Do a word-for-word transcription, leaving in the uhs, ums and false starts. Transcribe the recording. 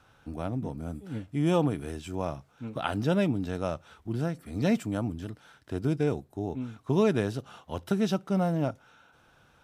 연구하는 보면 네. 이 위험의 외주와 음. 그 안전의 문제가 우리 사회에 굉장히 중요한 문제를 대두되어 있고 음. 그거에 대해서 어떻게 접근하느냐